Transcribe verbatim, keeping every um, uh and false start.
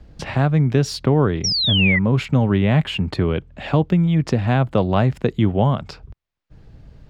having this story and the emotional reaction to it helping you to have the life that you want.